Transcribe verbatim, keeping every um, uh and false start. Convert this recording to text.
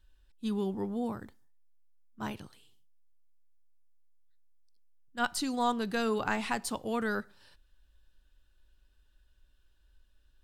He will reward mightily. Not too long ago, I had to order